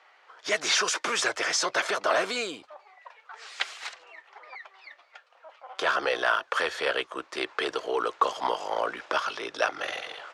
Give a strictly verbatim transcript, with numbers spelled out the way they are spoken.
Il y a des choses plus intéressantes à faire dans la vie. Carmela préfère écouter Pedro le cormoran lui parler de la mer.